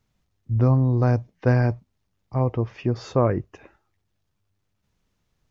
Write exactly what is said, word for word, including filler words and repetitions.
Don't let that out of your sight.